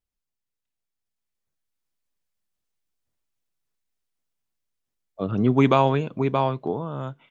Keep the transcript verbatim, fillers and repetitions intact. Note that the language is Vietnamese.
Ờ, hình như Weboy á, Weboy của, ơ